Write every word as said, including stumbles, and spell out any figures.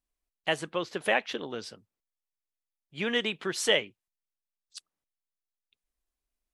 as opposed to factionalism. Unity per se.